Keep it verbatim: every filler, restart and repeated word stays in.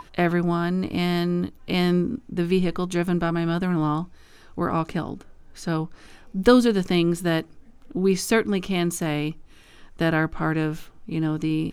everyone in in the vehicle driven by my mother-in-law were all killed. So those are the things that we certainly can say that are part of, you know, the